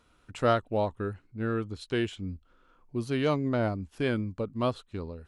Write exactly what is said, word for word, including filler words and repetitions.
A track walker near the station was a young man, thin but muscular.